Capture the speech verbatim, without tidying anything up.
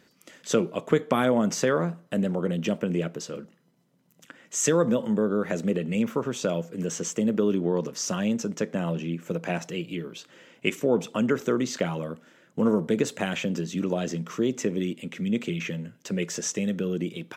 So a quick bio on Sarah, and then we're going to jump into the episode. Sarah Miltenberger has made a name for herself in the sustainability world of science and technology for the past eight years. A Forbes under thirty scholar, one of her biggest passions is utilizing creativity and communication to make sustainability a